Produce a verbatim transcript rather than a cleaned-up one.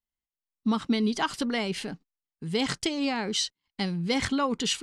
mag men niet achterblijven. Weg theehuis en weg lotusvlag.